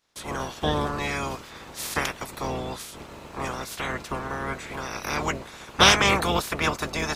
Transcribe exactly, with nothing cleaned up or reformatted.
you know, a whole new set of goals, you know, that started to emerge. You know, I would, my main goal is to be able to do this